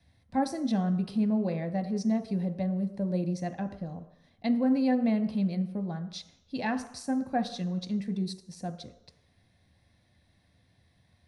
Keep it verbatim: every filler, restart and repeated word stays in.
Parson John became aware that his nephew had been with the ladies at Uphill, and when the young man came in for lunch, he asked some question which introduced the subject.